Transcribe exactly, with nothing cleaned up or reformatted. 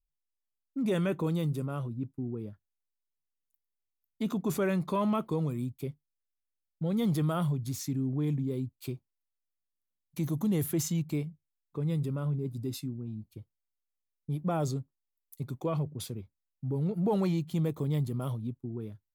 M ga-eme ka onye njem ahụ yipụ uwe ya. Ikuku fere nke ọma ka o nwere ike, ma onye njem ahụ jisiri uwe elu ya ike. Ka ikuku na-efesi ike ka onye njem ahụ na-ejidesi uwe ya ike. N'ikpeazụ, ikuku ahụ kwụsịrị mgbe o nweghị ike ime ka onye njem ahụ yipụ uwe ya.